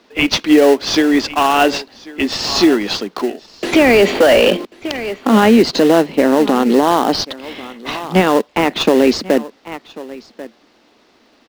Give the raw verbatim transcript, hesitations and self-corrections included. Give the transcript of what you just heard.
H B O series Oz is seriously cool. Seriously. Seriously. Oh, I used to love Harold on Lost. Now, actually, sped. Actually, sped.